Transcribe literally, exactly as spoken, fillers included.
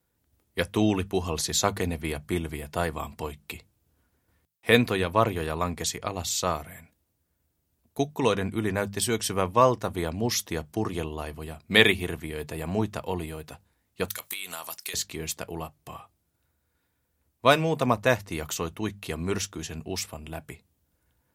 ja tuuli puhalsi sakenevia pilviä taivaan poikki. Hentoja varjoja lankesi alas saareen. Kukkuloiden yli näytti syöksyvän valtavia mustia purjelaivoja, merihirviöitä ja muita olioita, jotka piinaavat keskiöistä ulappaa. Vain muutama tähti jaksoi tuikkia myrskyisen usvan läpi.